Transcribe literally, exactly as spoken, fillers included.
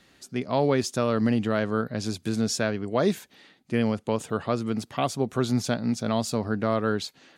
The always stellar Minnie Driver as his business-savvy wife, dealing with both her husband's possible prison sentence and also her daughter's